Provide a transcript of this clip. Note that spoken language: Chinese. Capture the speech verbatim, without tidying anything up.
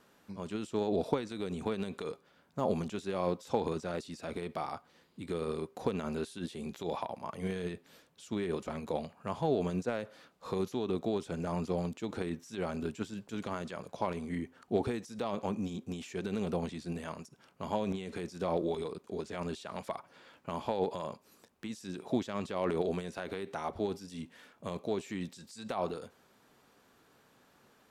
哦，就是说我会这个，你会那个，那我们就是要凑合在一起，才可以把一个困难的事情做好嘛。因为术业有专攻，然后我们在合作的过程当中，就可以自然的，就是就是刚才讲的跨领域，我可以知道哦，你你学的那个东西是那样子，然后你也可以知道我有我这样的想法，然后呃彼此互相交流，我们也才可以打破自己呃过去只知道的